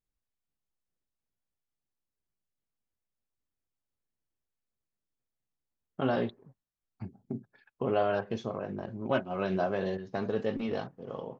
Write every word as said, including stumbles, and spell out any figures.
No la he visto. Pues la verdad es que es horrenda. Bueno, horrenda, a ver, está entretenida, pero